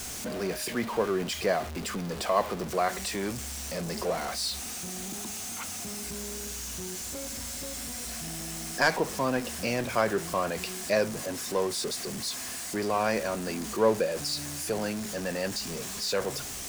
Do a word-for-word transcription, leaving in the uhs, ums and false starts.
A three-quarter inch gap between the top of the black tube and the glass. Aquaponic and hydroponic ebb and flow systems rely on the grow beds filling and then emptying several times